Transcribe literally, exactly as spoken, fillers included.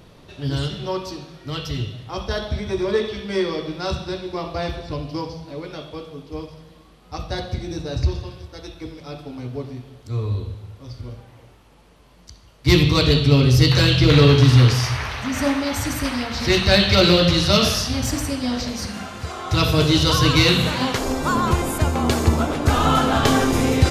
Uh-huh. You see nothing. Nothing. After three days, they only give me uh, the nurse let me go and buy some drugs. I went and bought for drugs. After three days, I saw something started coming out from my body. Oh. That's right. Give God the glory. Say thank you, Lord Jesus. Disons merci, Seigneur Jésus. Say thank you, Lord Jesus. Merci, Seigneur Jésus. Clap for Jesus again.